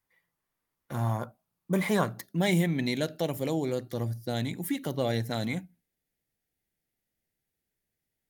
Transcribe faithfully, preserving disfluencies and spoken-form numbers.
آآ بالحياد، ما يهمني لا الطرف الأول ولا الطرف الثاني، وفي قضايا ثانية